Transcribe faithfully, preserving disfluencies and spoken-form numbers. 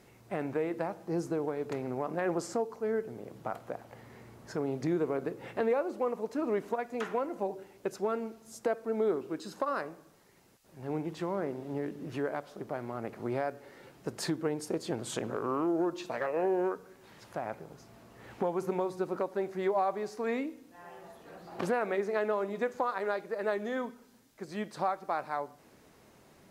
And they, that is their way of being in the world. And it was so clear to me about that. So when you do the, and the other's wonderful too. The reflecting is wonderful. It's one step removed, which is fine. And then when you join, and you're, you're absolutely by Monica. We had the two brain states, you're in the same, she's like, it's fabulous. What was the most difficult thing for you, obviously? Isn't that amazing? I know, and you did fine. And I, and I knew, because you talked about how